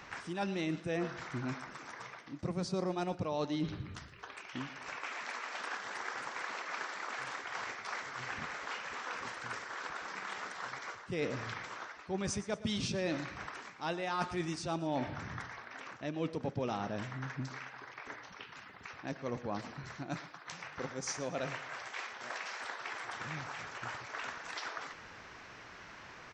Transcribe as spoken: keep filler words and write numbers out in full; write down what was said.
finalmente il professor Romano Prodi. Che, come si capisce, alle Acri, diciamo, è molto popolare. Eccolo qua, professore.